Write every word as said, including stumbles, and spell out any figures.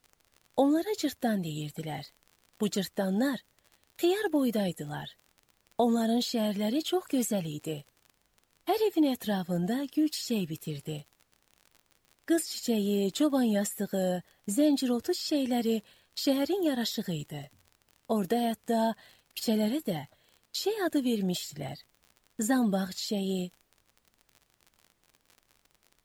Onlara cırtdan deyirdilər. Bu cırtdanlar xiyar boydaydılar. Onların şəhərləri çox gözəl idi. Hər evin ətrafında gül çiçəyi bitirdi. Qız çiçəyi, çoban yastığı, zəncirotu çiçəkləri şəhərin yaraşığı idi. Orada hətta küçələrə də çiçək adı vermişdilər. Zambaq çiçəyi,